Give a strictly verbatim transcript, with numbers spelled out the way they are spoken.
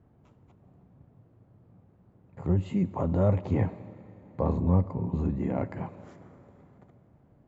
включи подарки по знаку зодиака.